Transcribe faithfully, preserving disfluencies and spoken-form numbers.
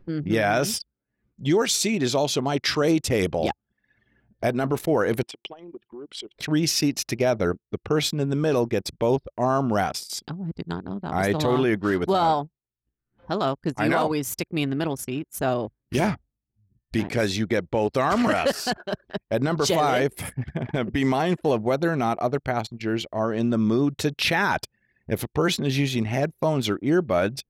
Mm-hmm. Yes. Your seat is also my tray table. Yeah. At number four, if it's a plane with groups of three seats together, the person in the middle gets both armrests. Oh, I did not know that. Was I totally law. agree with well, that. Well, hello, because you always stick me in the middle seat, so. Yeah, because nice. you get both armrests. At number Jelly. five, be mindful of whether or not other passengers are in the mood to chat. If a person is using headphones or earbuds,